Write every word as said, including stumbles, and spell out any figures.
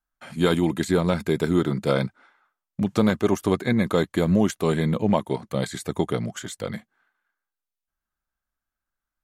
ja julkisia lähteitä hyödyntäen, mutta ne perustuvat ennen kaikkea muistoihin omakohtaisista kokemuksistani.